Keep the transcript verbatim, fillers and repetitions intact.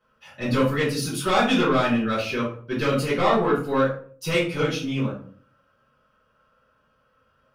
And don't forget to subscribe to the Ryan and Rush Show, but don't take our word for it. Take Coach Nehlen.